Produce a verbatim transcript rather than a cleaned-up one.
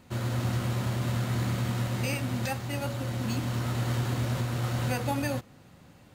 Et vous versez votre coulis qui va tomber au